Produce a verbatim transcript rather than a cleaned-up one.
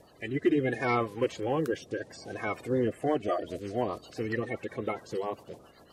And you could even have much longer sticks and have three or four jars if you want, so you don't have to come back so often.